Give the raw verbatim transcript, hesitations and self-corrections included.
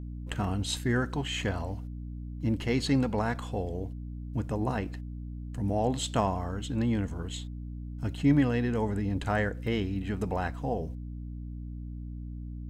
spherical shell encasing the black hole with the light from all the stars in the universe accumulated over the entire age of the black hole.